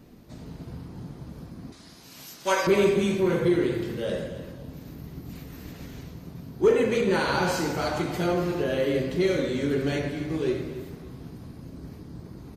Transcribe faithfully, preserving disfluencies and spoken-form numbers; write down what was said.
What many people are hearing today. Wouldn't it be nice if I could come today and tell you and make you believe?